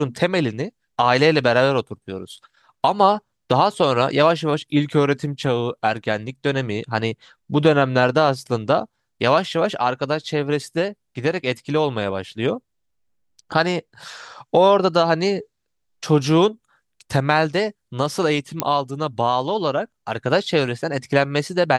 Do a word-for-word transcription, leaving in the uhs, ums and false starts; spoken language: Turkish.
hukukun temelini aileyle beraber oturtuyoruz. Ama daha sonra yavaş yavaş ilköğretim çağı, ergenlik dönemi, hani bu dönemlerde aslında yavaş yavaş arkadaş çevresi de giderek etkili olmaya başlıyor. Hani orada da hani çocuğun temelde nasıl eğitim aldığına bağlı olarak arkadaş çevresinden etkilenmesi de